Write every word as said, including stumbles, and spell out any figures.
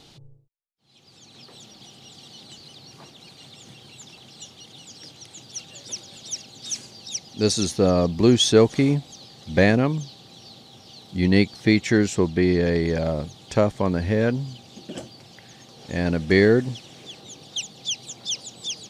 This is the Blue Silky Bantam. Unique features will be a uh, tuft on the head and a beard.